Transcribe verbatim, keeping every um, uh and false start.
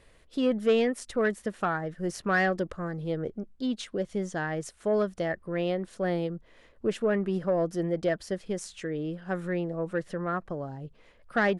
He advanced towards the five, who smiled upon him, each with his eyes full of that grand flame which one beholds in the depths of history hovering over Thermopylae, cried